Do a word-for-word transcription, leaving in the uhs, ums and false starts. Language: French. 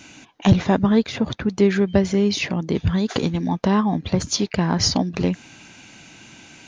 Elle fabrique surtout des jeux basés sur des briques élémentaires en plastique à assembler.